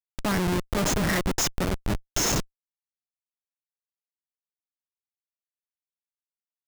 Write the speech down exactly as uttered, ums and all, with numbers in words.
Finally, a person had his purpose.